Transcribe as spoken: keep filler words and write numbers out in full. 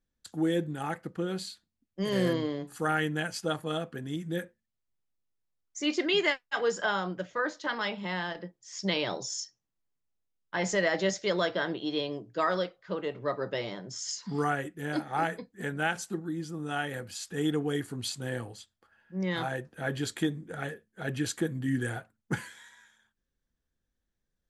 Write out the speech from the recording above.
squid and octopus mm. and frying that stuff up and eating it. See, to me, that, that was um, the first time I had snails. I said, I just feel like I'm eating garlic-coated rubber bands. Right. Yeah. I and that's the reason that I have stayed away from snails. Yeah. I I just couldn't I, I just couldn't do that.